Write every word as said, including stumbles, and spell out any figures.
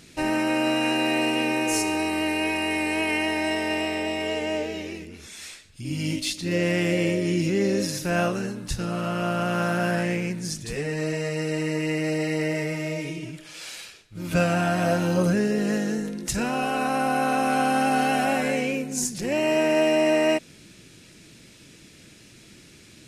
Each day is Valentine's Day. Valentine's Day.